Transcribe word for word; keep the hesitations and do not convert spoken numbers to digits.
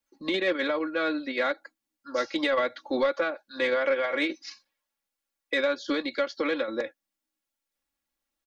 Nire belaunaldiak makina bat kubata negargarri edan zuen ikastolen alde.